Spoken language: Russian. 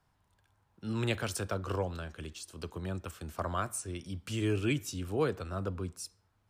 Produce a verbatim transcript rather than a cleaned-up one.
Мне кажется, это огромное количество документов, информации, и перерыть его, это надо быть